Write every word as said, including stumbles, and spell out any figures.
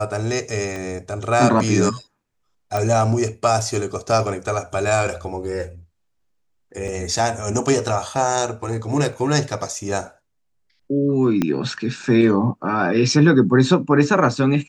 tan, le- eh, tan Tan rápido. rápido, hablaba muy despacio, le costaba conectar las palabras, como que eh, ya no, no podía trabajar, poner como una, con una discapacidad. Uy, Dios, qué feo. Ah, eso es lo que, por eso, por esa razón es